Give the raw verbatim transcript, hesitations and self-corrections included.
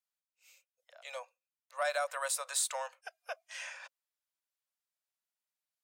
Yeah. You know, ride out the rest of this storm.